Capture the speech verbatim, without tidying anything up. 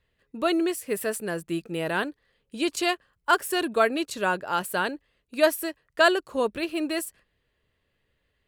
بٔنمِس حصس نزدیٖک نیران، یہِ چھےٚ اکثر گۄڈٕنِچ رگ آسان یۄسہٕ کلہٕ کھوپرِ ہٕنٛدِس